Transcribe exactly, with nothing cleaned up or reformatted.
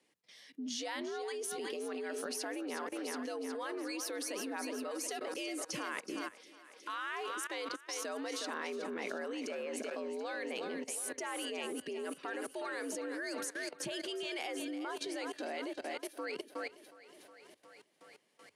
Generally speaking, when you are first starting out, the one resource that you have the most of is time. I spent so much time in my early days learning, studying, being a part of forums and groups, taking in as much as I could, free.